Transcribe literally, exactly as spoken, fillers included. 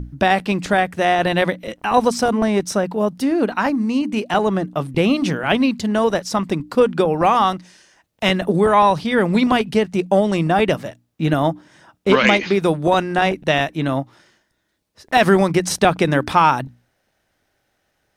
backing track that and every all of a sudden it's like, well, dude, I need the element of danger. I need to know that something could go wrong and we're all here and we might get the only night of it, you know? It right. might be the one night that, you know, everyone gets stuck in their pod.